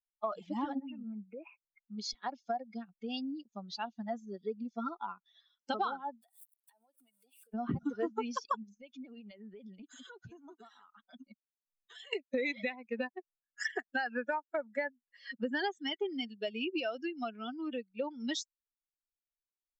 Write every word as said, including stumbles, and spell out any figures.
آه، الفكرة بقى إن أنا لهوي! من الضحك مش عارفة أرجع تاني، فمش عارفة أنزّل رجلي فهاقع، طبعًا. فباقعد أموت من الضحك اللي هو حد بس يش يمسكني وينزّلني يا إمّا هاقع. إيه الضحك ده! لأ ده تحفة بجد، بس أنا سمعت إن الباليه بيقعدوا يمرّنوا رجلهم مش